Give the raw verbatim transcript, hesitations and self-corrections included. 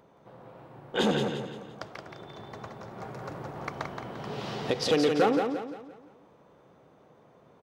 Extended from